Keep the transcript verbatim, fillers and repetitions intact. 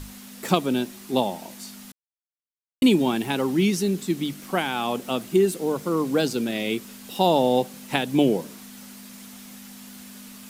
covenant laws. Anyone had a reason to be proud of his or her resume, Paul had more.